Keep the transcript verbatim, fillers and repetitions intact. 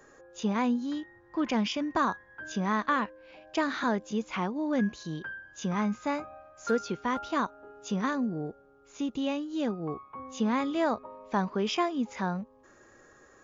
请按一故障申报，请按二账号及财务问题，请按三索取发票，请按五 C D N 业务，请按六返回上一层。